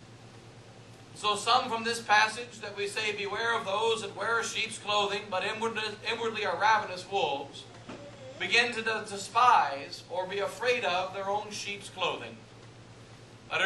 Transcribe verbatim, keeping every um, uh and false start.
So some from this passage that we say, beware of those that wear sheep's clothing, but inwardly, inwardly are ravenous wolves, begin to despise or be afraid of their own sheep's clothing.